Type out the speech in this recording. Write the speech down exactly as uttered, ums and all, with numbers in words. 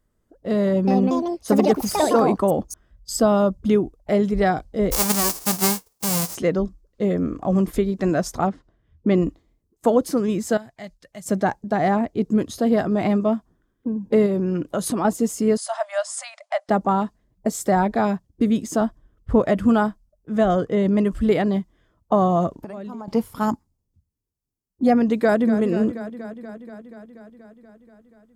Øh, men øh, så vidt jeg kunne forstå i går, så blev alle de der øh, slettet, øh, og hun fik ikke den der straf. Men fortiden viser, at altså, der, der er et mønster her med Amber. Mm. Øh, og som også jeg siger, så har vi også set, at der bare er stærkere beviser på, at hun har været øh, manipulerende. Og, hvordan kommer det frem? Jamen, det gør det, men